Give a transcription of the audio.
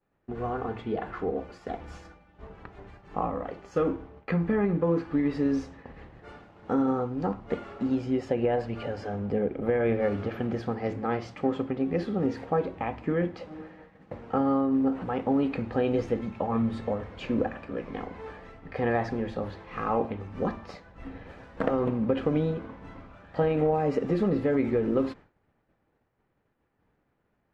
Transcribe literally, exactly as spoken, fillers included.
move on onto the actual sets. Alright, so comparing both Grievuses, um, not the easiest I guess, because um, they're very very different. This one has nice torso printing, this one is quite accurate. Um, my only complaint is that the arms are too accurate now. You're kind of asking yourselves how and what? Um, but for me, playing wise, this one is very good. It looks